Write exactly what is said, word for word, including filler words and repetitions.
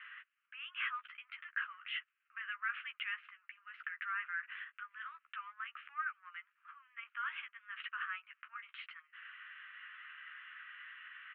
Being helped into the coach by the roughly dressed and bewhiskered driver, the little doll-like foreign woman whom they thought had been left behind at Portageton.